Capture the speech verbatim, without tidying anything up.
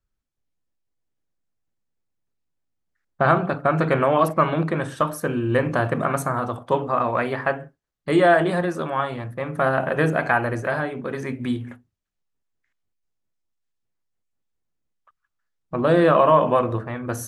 فهمتك فهمتك ان هو اصلا ممكن الشخص اللي انت هتبقى مثلا هتخطبها او اي حد، هي ليها رزق معين، فاهم؟ فرزقك على رزقها يبقى رزق كبير. والله هي اراء برضه، فاهم؟ بس